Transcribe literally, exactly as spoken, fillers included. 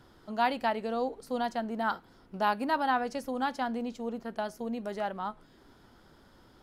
અંગાડી કારીગરો સોના ચાંદીના દાગીના બનાવે છે. સોના ચાંદીની ચોરી થતાં સોની બજારમાં